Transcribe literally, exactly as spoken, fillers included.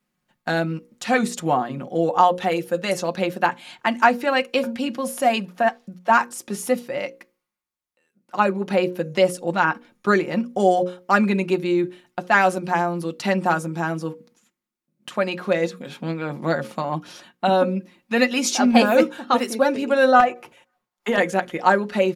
um, toast wine, or I'll pay for this, or I'll pay for that. And I feel like if people say that that specific, I will pay for this or that, brilliant. Or I'm going to give you a thousand pounds or ten thousand pounds or twenty quid, which won't go very far. Um, then at least you know. But it's when people are like, yeah, exactly. I will pay